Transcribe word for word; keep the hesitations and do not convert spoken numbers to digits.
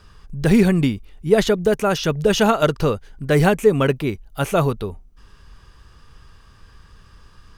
दहीहंडी या शब्दाचा शब्दशः अर्थ दह्याचे मडके असा होतो.